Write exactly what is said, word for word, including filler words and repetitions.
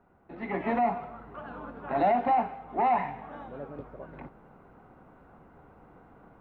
النتيجة كده ثلاثة واحد.